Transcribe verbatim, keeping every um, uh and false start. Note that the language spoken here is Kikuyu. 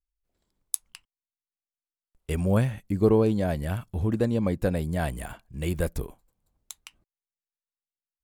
Ĩmwe igũrũ wa inyanya ũhũrithanie maita na inyanya nĩ ithatũ.